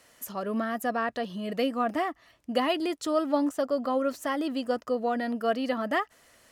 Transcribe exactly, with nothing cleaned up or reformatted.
टुरिस्टहरूमाझबाट हिँड्दै गर्दा गाइडले चोल वंशको गौरवशाली विगतको वर्णन गरिरहँदा